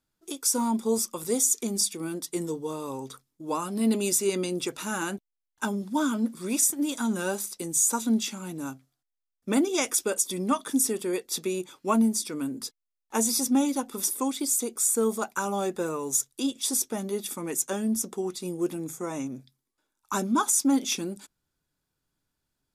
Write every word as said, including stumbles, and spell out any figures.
Examples of this instrument in the world, one in a museum in Japan and one recently unearthed in southern China. Many experts do not consider it to be one instrument, as it is made up of forty-six silver alloy bells, each suspended from its own supporting wooden frame. I must mention